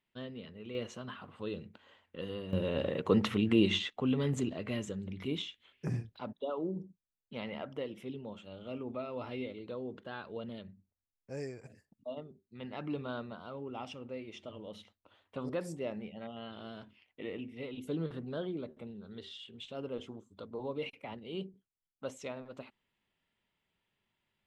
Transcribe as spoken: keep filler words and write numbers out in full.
كمان يعني ليا سنة حرفيا. آه كنت في الجيش، كل ما انزل اجازة من الجيش ابدأه، يعني ابدأ الفيلم واشغله بقى وهيئ الجو بتاع وانام. ايوه. فاهم؟ من قبل ما, ما اول عشر دقايق يشتغلوا اصلا. فبجد بص، يعني انا ال- الف- الفيلم في دماغي، لكن مش مش قادر اشوفه. طب هو بيحكي عن ايه؟ بس يعني ما